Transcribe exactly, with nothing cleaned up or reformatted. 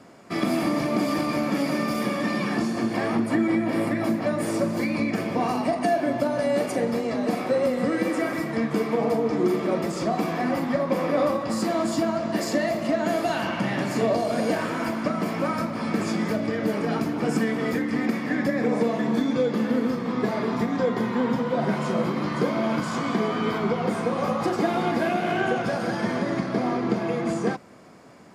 Just come